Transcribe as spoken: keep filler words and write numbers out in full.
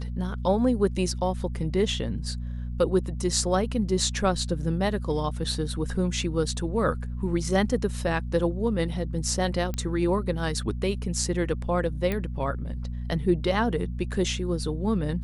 not only with these awful conditions, but with the dislike and distrust of the medical officers with whom she was to work, who resented the fact that a woman had been sent out to reorganize what they considered a part of their department, and who doubted, because she was a woman,